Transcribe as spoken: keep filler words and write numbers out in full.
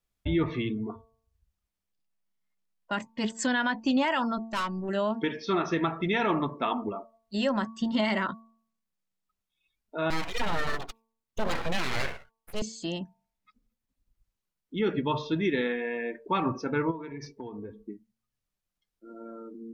Io film. Par- persona mattiniera o nottambulo? Persona, sei mattiniera o nottambula? Io mattiniera. Eh, Io sto mattinare. Sì, sì. io ti posso dire, qua non saprei proprio che risponderti. Ehm,